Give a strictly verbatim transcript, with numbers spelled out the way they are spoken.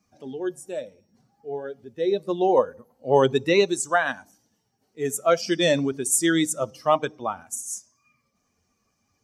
the Lord's Day, or the day of the Lord, or the day of his wrath, is ushered in with a series of trumpet blasts.